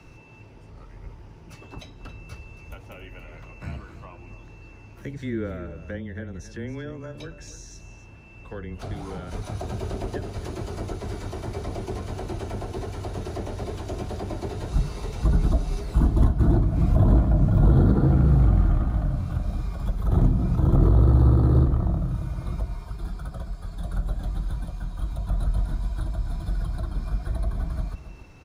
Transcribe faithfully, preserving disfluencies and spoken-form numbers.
That's not even a, a battery problem. I think if you uh, bang your head on the steering wheel, that works. According to, uh, yep.